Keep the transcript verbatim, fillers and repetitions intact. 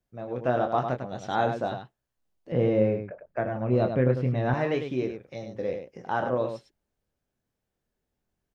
Me gusta la pasta con la salsa, eh, carne molida, pero si me das a elegir entre arroz